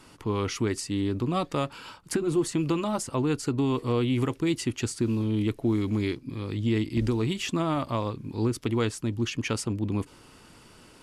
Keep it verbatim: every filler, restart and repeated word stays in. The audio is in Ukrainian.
Швеції до НАТО. Це не зовсім до нас, але це до європейців, частиною якої ми є ідеологічна, але, сподіваюся, найближчим часом будемо